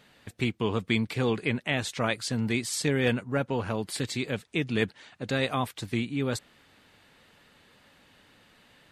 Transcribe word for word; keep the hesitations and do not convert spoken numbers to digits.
People have been killed in airstrikes in the Syrian rebel-held city of Idlib a day after the U S